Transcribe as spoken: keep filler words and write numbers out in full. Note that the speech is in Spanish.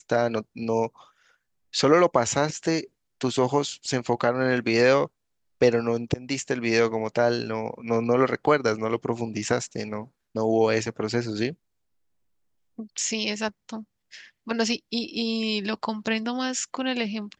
está, no, no, solo lo pasaste, tus ojos se enfocaron en el video, pero no entendiste el video como tal, no, no, no lo recuerdas, no lo profundizaste, no, no hubo ese proceso, ¿sí? Sí, exacto. Bueno, sí, y, y lo comprendo más con el ejemplo